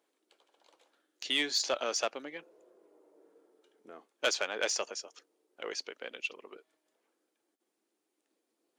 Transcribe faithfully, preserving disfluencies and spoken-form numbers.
Can you uh, sap him again? No. That's fine. I, I stealth, I stealth. I always spit bandage a little bit.